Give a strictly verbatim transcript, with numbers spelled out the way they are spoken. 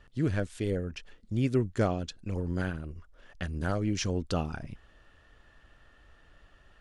You have feared neither God nor man, and now you shall die.